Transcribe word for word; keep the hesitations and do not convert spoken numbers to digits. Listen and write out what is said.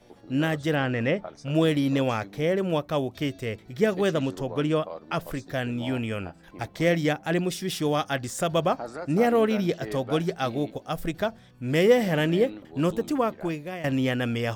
na njĩra nene mweri-inĩ wa kerĩ mwaka ũkĩte gĩa gwetha mũtongoria wa African Union. Akĩaria arĩ mũciĩ ũcio wa Addis Ababa nĩ aroririe atongoria a gũkũ Afrika meyeheranie na ũteti wa kwĩgayania na mĩahu